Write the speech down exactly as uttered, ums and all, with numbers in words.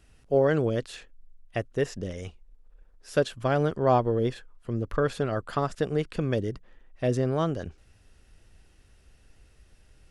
or in which, at this day, such violent robberies from the person are constantly committed as in London.